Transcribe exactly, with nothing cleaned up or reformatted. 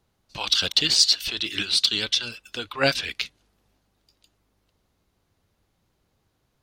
Porträtist für die Illustrierte The Graphic.